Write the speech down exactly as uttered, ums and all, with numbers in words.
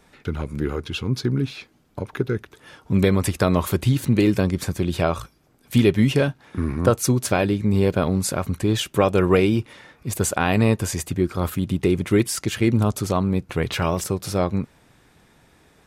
Den haben wir heute schon ziemlich abgedeckt. Und wenn man sich dann noch vertiefen will, dann gibt es natürlich auch viele Bücher mhm. dazu. Zwei liegen hier bei uns auf dem Tisch. Brother Ray ist das eine. Das ist die Biografie, die David Ritz geschrieben hat, zusammen mit Ray Charles sozusagen.